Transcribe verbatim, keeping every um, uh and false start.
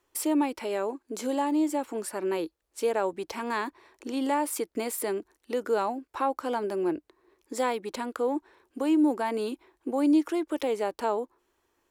से मायथाइयाव झुलानि जाफुंसारनाय, जेराव बिथाङा लीला चिटनेसजों लोगोआव फाव खालामदोंमोन, जाय बिथांखौ बै मुगानि बयनिख्रुइ फोथायजाथाव